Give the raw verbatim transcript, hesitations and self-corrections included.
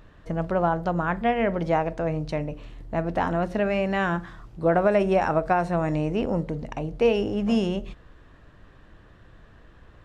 చిన్నప్పుడు వాళ్ళతో మాట్లాడేటప్పుడు జాగ్రత్త వహించండి, లేకపోతే అనవసరమైన గొడవలు అయ్యే అవకాశం అనేది ఉంటుంది. అయితే ఇది